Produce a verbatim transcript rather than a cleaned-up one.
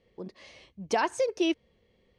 Und das sind die